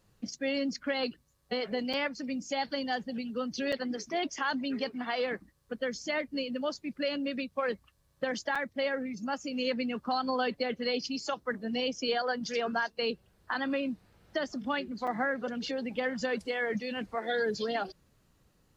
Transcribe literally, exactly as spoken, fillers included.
experience, Craig. The, the nerves have been settling as they've been going through it, and the stakes have been getting higher. But there's certainly, they must be playing maybe for their star player who's missing, Aoibhinn O'Connell, out there today. She suffered an A C L injury on that day. And I mean, disappointing for her, but I'm sure the girls out there are doing it for her as well.